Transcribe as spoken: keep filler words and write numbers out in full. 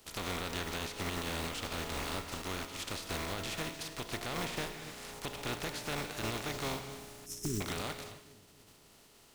W Nowym Radia Gdańskim imienia Janusza Hajduna. To było jakiś czas temu, a dzisiaj spotykamy się pod pretekstem nowego singla,